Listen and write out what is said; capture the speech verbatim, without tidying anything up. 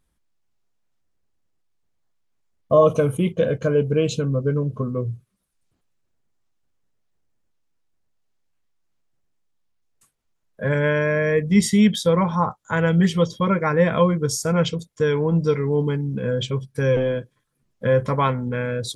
اه كان في كاليبريشن ما بينهم كلهم. آه دي سي بصراحة أنا مش بتفرج عليها قوي، بس أنا شفت وندر وومن، آه شفت آه آه طبعا